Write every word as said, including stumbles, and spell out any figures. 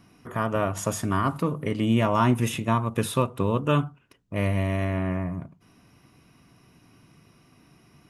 cada assassinato, ele ia lá, investigava a pessoa toda, é,